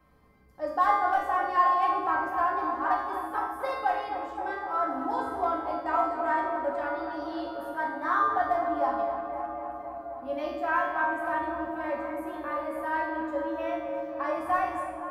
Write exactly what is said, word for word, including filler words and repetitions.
इस बार खबर सामने आ रही है कि पाकिस्तान ने भारत के सबसे बड़े दुश्मन और मोस्ट वांटेड दाऊद इब्राहिम को बचाने के लिए उसका नाम बदल दिया है। ये नई चाल पाकिस्तानी खुफिया एजेंसी आई एस आई ने चली है। I S I